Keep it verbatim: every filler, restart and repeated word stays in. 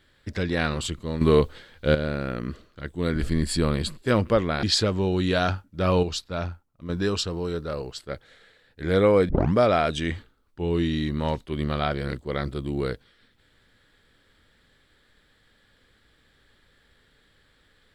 italiano secondo eh, alcune definizioni. Stiamo parlando di Savoia d'Aosta, Amedeo Savoia d'Aosta, l'eroe di Balagi, poi morto di malaria nel quarantadue.